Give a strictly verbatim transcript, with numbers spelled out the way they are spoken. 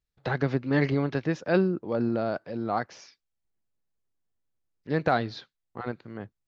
انت حاجة في دماغي وانت تسأل ولا العكس؟ اللي انت عايزه. انا تمام.